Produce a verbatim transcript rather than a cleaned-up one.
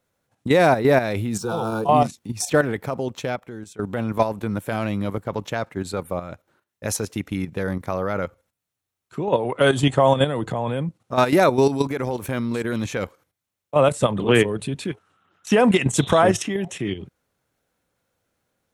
Yeah, yeah. He's oh, uh, awesome. he's, he started a couple chapters or been involved in the founding of a couple chapters of uh, S S T P there in Colorado. Cool. Is he calling in? Are we calling in? Uh, yeah, we'll we'll get a hold of him later in the show. Oh, that's something to look Wait. forward to too. See, I'm getting surprised here too.